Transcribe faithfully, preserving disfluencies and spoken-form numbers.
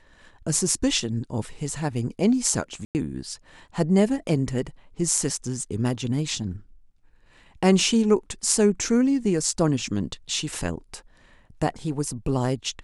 A suspicion of his having any such views had never entered his sister's imagination, and she looked so truly the astonishment she felt that he was obliged